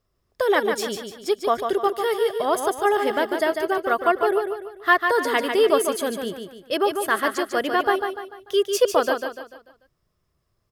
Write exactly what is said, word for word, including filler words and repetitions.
ତ ଲାଗୁଛି ଯେ କର୍ତ୍ତୃପକ୍ଷ ଏହି ଅସଫଳ ହେବାକୁ ଯାଉଥିବା ପ୍ରକଳ୍ପରୁ ହାତ ଝାଡ଼ି ଦେଇ ବସିଛନ୍ତି ଏବଂ ସାହାଯ୍ୟ କରିବା ପାଇଁ କିଛି ପଦ